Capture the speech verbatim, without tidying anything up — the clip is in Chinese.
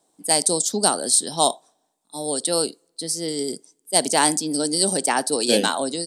在做初稿的时候，我就就是在比较安静的时候，就是回家作业嘛，我就